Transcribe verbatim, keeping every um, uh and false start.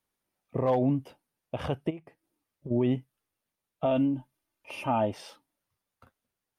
Rownd, ychydig, wy, yn, llaes.